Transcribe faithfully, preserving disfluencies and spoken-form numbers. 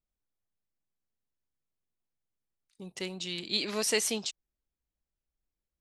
Entendi. E você sentiu